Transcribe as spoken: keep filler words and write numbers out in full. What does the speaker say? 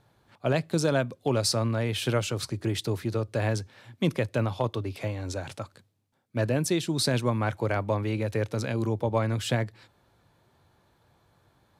A legközelebb Olasz Anna és Rasovszky Kristóf jutott ehhez, mindketten a hatodik helyen zártak. Medencés úszásban már korábban véget ért az Európa-bajnokság.